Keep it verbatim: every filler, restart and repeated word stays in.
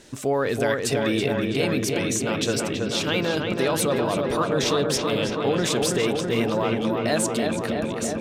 For is their activity in the gaming space, not just in China, but they also have a lot of partnerships and ownership stake in a lot of U S gaming companies.